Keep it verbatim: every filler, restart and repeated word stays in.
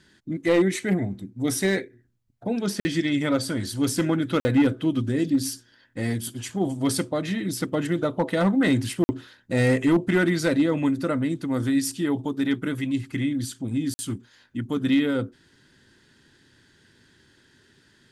E aí eu te pergunto, você, como você agiria em relação a isso? Você monitoraria tudo deles? É, tipo, você pode, você pode me dar qualquer argumento. Tipo, é, eu priorizaria o monitoramento, uma vez que eu poderia prevenir crimes com isso e poderia